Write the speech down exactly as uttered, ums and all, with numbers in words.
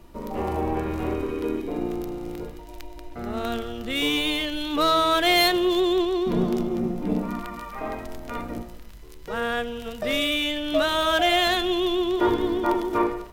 Monday morning, Monday morning.